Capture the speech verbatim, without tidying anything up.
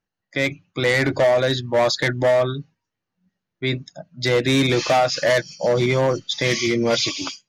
Keck played college basketball with Jerry Lucas at Ohio State University.